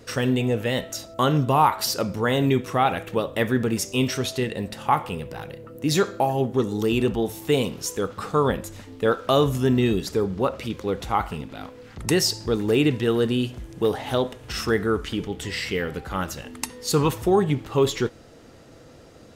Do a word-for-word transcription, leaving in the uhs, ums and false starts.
trending event, unbox a brand new product while everybody's interested and talking about it. These are all relatable things. They're current, they're of the news, they're what people are talking about. This relatability will help trigger people to share the content. So before you post your